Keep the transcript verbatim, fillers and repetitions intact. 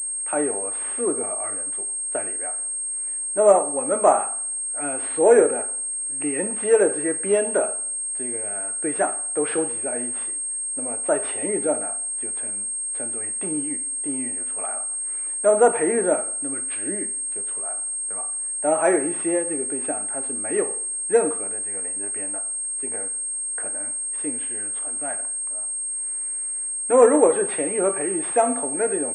它有四个二元组在里边。那么我们把呃所有的连接了这些边的这个对象都收集在一起，那么在前域这呢就称称作为定义域，定义域就出来了。那么在培育这，那么值域就出来了，对吧？当然还有一些这个对象它是没有任何的这个连接边的，这个可能性是存在的，对吧？那么如果是前域和培育相同的这种